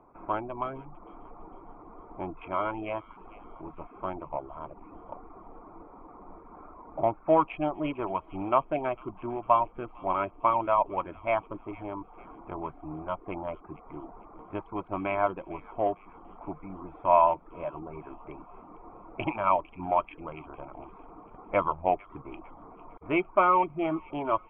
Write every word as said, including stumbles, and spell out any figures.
friend of mine, and Johnny X was a friend of a lot of people. Unfortunately, there was nothing I could do about this. When I found out what had happened to him, there was nothing I could do. This was a matter that was hoped could be resolved at a later date. And now it's much later than it was ever hoped to be. They found him in a